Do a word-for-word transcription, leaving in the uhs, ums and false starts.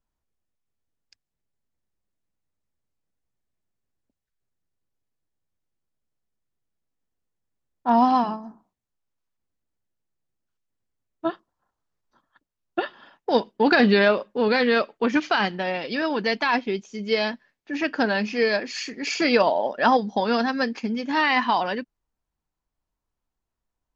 哦，我我感觉我感觉我是反的诶，因为我在大学期间，就是可能是室室友，然后我朋友他们成绩太好了，就